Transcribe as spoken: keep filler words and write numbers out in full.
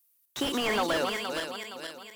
Keep me in the loop.